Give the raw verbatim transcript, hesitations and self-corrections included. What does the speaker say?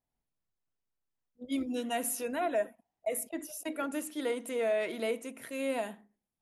L'hymne national, est-ce que tu sais quand est-ce qu'il a été, euh, il a été créé? euh